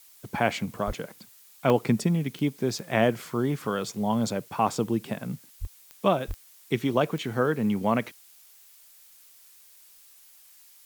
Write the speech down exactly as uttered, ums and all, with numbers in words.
a passion project. I will continue to keep this ad-free for as long as I possibly can. But if you like what you heard and you want to